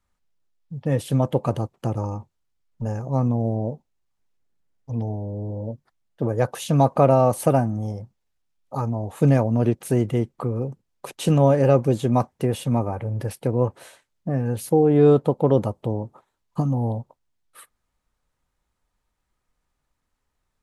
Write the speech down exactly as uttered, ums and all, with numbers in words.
で、島とかだったら、ね、あの、あの、例えば屋久島からさらに、あの、船を乗り継いでいく、口永良部島っていう島があるんですけど、えーそういうところだと、あの、